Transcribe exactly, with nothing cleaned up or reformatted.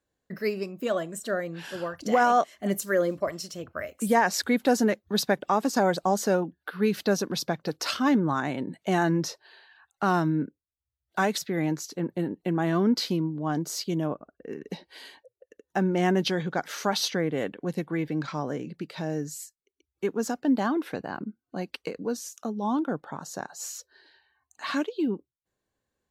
grieving feelings during the workday. Well, and it's really important to take breaks. Yes, grief doesn't respect office hours. Also, grief doesn't respect a timeline. And um, I experienced in, in, in my own team once, you know, a manager who got frustrated with a grieving colleague because it was up and down for them. Like, it was a longer process. How do you